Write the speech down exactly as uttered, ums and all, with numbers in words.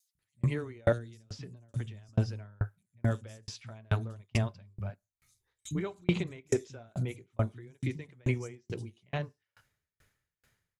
And here we are, you know, sitting in our pajamas in our in our beds trying to learn accounting. But we hope we can make it uh, make it fun for you. And if you think of any ways that we can